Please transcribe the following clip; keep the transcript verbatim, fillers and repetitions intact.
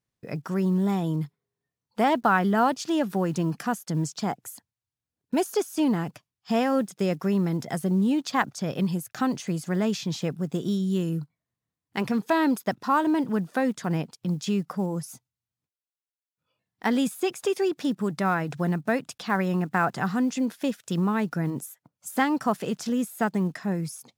a green lane, thereby largely avoiding customs checks. Mister Sunak hailed the agreement as a new chapter in his country's relationship with the E U and confirmed that Parliament would vote on it in due course. At least sixty-three people died when a boat carrying about one hundred fifty migrants sank off Italy's southern coast.